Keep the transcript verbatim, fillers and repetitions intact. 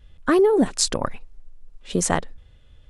"I know that story," she said.